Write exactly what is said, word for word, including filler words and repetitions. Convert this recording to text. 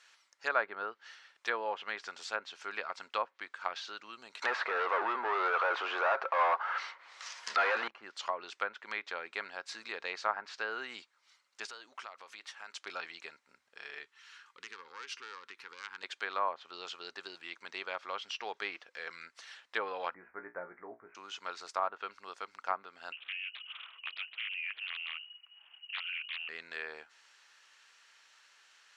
heller ikke med. Derudover så mest interessant selvfølgelig, Artem Dovbyk har siddet ude med en knæskade, var ude mod Real Sociedad, og når jeg lige travlede spanske medier igennem her tidligere i dag, så er han stadig, det er stadig uklart, hvorvidt han spiller i weekenden. Øh, og det kan være røgslør, og det kan være, at han ikke spiller, og så videre, og så videre, det ved vi ikke, men det er i hvert fald også en stor bet. Øh, derudover har de selvfølgelig David Lopez ude, som altså startede femten ud af femten kampe med han. En, øh,